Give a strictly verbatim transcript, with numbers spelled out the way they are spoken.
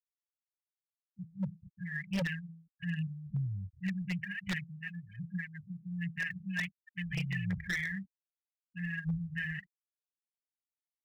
you know, um, haven't been contacted them in some time or something like that. So I, I laid down a prayer um, that